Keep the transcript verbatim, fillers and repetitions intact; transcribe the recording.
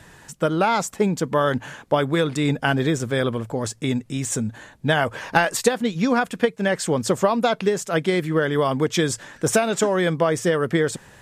The Last Thing to Burn by Will Dean, and it is available, of course, in Eason now. Uh, Stephanie, you have to pick the next one. So from that list I gave you earlier on, which is The Sanatorium by Sarah Pearson.